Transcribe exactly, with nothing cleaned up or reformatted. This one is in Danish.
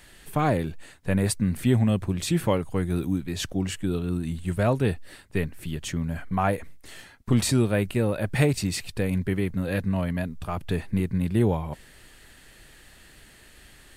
fejl, da næsten fire hundrede politifolk rykkede ud ved skoleskyderiet i Uvalde den fireogtyvende maj. Politiet reagerede apatisk, da en bevæbnet atten-årig mand dræbte nitten elever.